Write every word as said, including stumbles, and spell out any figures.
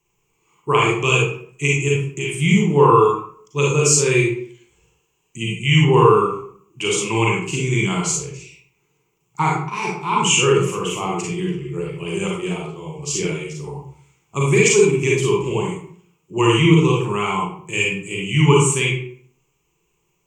Right, but if if you were, let, let's say you, you were just anointed king of the United States, I, I, I'm sure the first five or ten years would be great. Like the F B I is going, the C I A is going. Eventually we get to a point where you would look around and, and you would think